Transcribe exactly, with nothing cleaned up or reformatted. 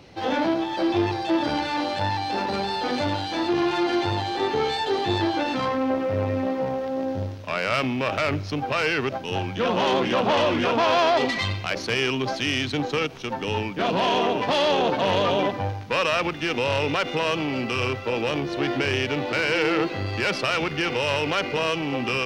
I'm a handsome pirate bold. Yo-ho, yo-ho, yo-ho. I sail the seas in search of gold. Yo-ho, ho-ho. But I would give all my plunder for one sweet maiden fair. Yes, I would give all my plunder.